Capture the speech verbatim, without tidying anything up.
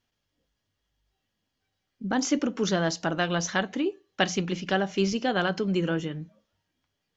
Van ser proposades per Douglas Hartree per simplificar la física de l'àtom d'hidrogen.